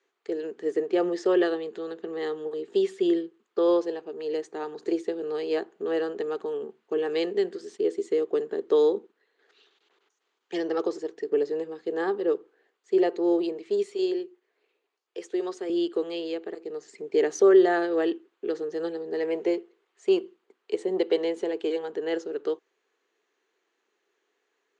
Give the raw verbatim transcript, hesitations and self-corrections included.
que se sentía muy sola, también tuvo una enfermedad muy difícil, todos en la familia estábamos tristes, bueno, ella no era un tema con, con la mente, entonces ella sí se dio cuenta de todo, era un tema con sus articulaciones más que nada, pero sí la tuvo bien difícil, estuvimos ahí con ella para que no se sintiera sola, igual los ancianos lamentablemente sí, esa independencia la quieren mantener, sobre todo